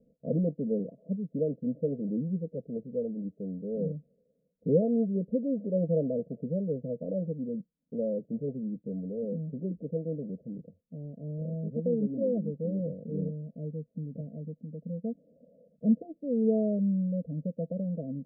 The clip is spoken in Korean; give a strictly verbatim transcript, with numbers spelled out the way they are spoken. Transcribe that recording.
아니면 또 뭐 아주 길한 김천에서 이기석 같은 거 소개하는 분이 있었는데 네. 대한민국에 패딩 입고 다니는 사람 많고 그 사람들은 다 까만색이나 김천색이기 때문에 음. 그거 입고 성공도 못합니다. 아, 아 그거 입혀야 되고 네. 네, 알겠습니다. 알겠습니다. 그래서 안철수 의원의 정책과 따라온 거 아니고